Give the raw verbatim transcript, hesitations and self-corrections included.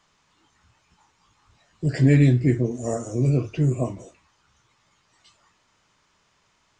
The Canadian people are a little too humble.